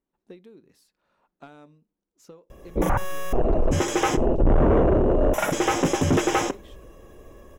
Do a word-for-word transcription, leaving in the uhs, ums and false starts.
they do this. Um, so if you